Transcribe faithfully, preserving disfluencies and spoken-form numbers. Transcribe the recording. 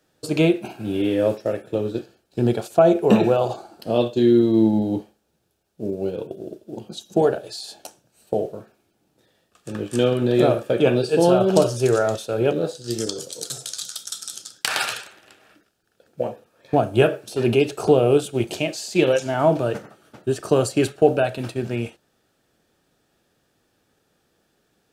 the gate? Yeah, I'll try to close it. You make a fight or a will? I'll do will. It's four dice. Four. And there's no negative oh, effect yeah, on this it's one. It's uh, plus zero, so yep. Plus zero. One. One, yep. So the gate's closed. We can't seal it now, but this close. He is pulled back into the